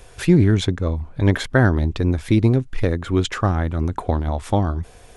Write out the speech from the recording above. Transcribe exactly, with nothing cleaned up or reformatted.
A few years ago, an experiment in the feeding of pigs was tried on the Cornell farm.